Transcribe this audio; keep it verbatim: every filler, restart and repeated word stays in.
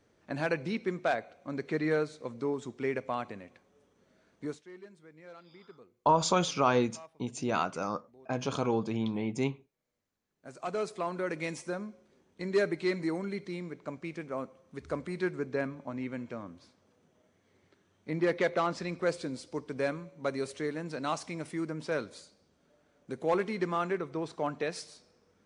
and had a deep impact on the careers of those who played a part in it. The Australians were near unbeatable. Os oes rhaid I ti adael, edrych ar ôl dy hun wneud i. As others floundered against them, India became the only team which competed, on, which competed with them on even terms. India kept answering questions put to them by the Australians and asking a few themselves. The quality demanded of those contests